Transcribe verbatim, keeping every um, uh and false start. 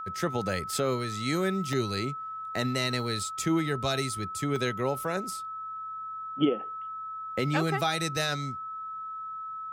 A triple date. So it was you and Julie, and then it was two of your buddies with two of their girlfriends? Yeah. And you okay. invited them